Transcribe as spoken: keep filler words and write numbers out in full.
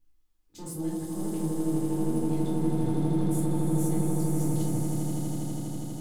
Just let the